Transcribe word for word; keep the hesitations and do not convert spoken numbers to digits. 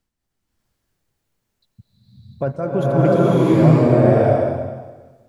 पता कुछ थोड़ी चला मुझे यार।